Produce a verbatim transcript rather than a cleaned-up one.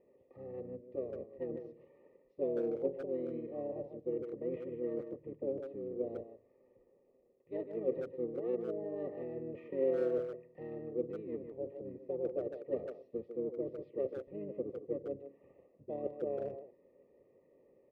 and uh, hence, so hopefully uh, have some good information here for people to uh, get, you know, just to learn more and share and relieve, hopefully, some of that stress. There's still, of course, the stress of paying for this equipment, but uh,